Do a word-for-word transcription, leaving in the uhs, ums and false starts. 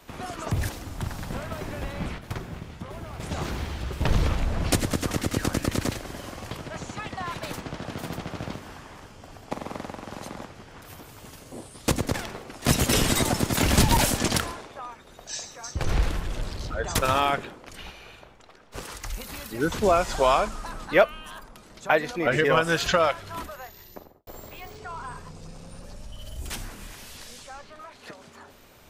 Nice knock. Is this the last squad? Yep. I just need I to hear behind this truck.